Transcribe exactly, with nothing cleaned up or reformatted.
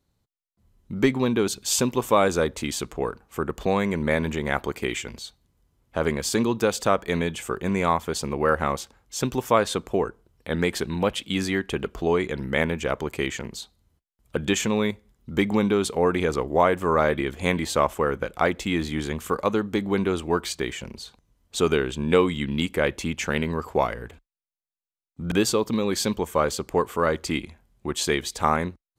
Big Windows simplifies I T support for deploying and managing applications. Having a single desktop image for in the office and the warehouse simplifies support and makes it much easier to deploy and manage applications. Additionally, Big Windows already has a wide variety of handy software that I T is using for other Big Windows workstations, so there is no unique I T training required. This ultimately simplifies support for I T, which saves time,